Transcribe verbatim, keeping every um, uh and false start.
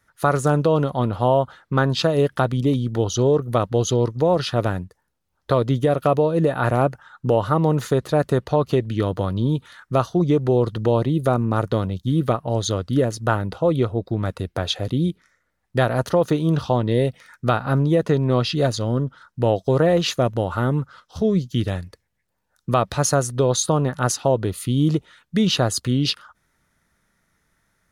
فرزندان آنها منشأ قبیله‌ای بزرگ و بزرگوار شوند تا دیگر قبایل عرب با همان فطرت پاک بیابانی و خوی بردباری و مردانگی و آزادی از بندهای حکومت بشری در اطراف این خانه و امنیت ناشی از آن با قریش و با هم خوی گیرند و پس از داستان اصحاب فیل بیش از پیش